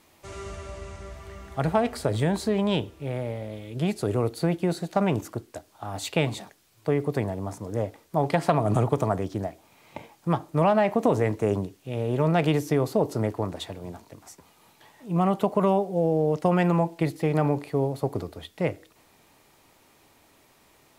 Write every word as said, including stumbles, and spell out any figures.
アルファ X は純粋に、えー、技術をいろいろ追求するために作ったあ試験車ということになりますので、まあ、お客様が乗ることができない、まあ、乗らないことを前提に、えー、いろんな技術要素を詰め込んだ車両になっています。今のところ当面の技術的な目標速度として